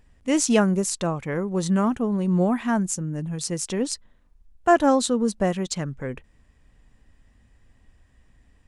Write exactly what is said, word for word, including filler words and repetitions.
This youngest daughter was not only more handsome than her sisters, but also was better tempered.